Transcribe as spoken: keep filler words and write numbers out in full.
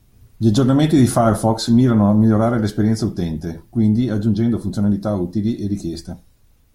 Gli aggiornamenti di Firefox mirano a migliorare l'esperienza utente, quindi aggiungendo funzionalità utili e richieste.